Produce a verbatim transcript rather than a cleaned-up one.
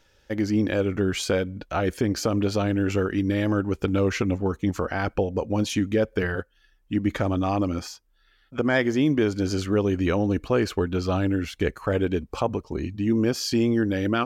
magazine editor said, I think some designers are enamored with the notion of working for Apple, but once you get there, you become anonymous. The magazine business is really the only place where designers get credited publicly. Do you miss seeing your name out